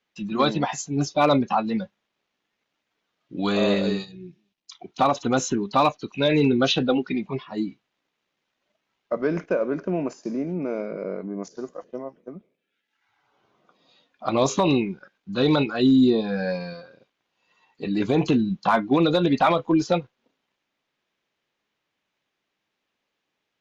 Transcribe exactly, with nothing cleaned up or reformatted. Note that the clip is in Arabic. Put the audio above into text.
دلوقتي امم. بحس الناس فعلا متعلمه و... اه ايوه. وبتعرف تمثل وتعرف تقنعني ان المشهد ده ممكن يكون حقيقي. قابلت قابلت ممثلين آه، بيمثلوا في افلام قبل كده. انا اصلا دايما اي آه، الايفنت اللي بتاع الجونه ده اللي بيتعمل كل سنه،